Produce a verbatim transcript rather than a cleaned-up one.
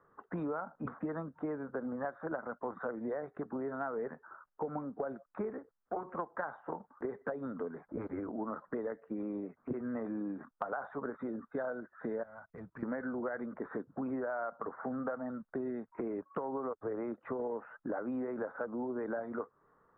activa y tienen que determinarse las responsabilidades que pudieran haber, como en cualquier otro caso de esta índole. Eh, uno espera que en el Palacio Presidencial sea el primer lugar en que se cuida profundamente eh, todos los derechos, la vida y la salud de las y los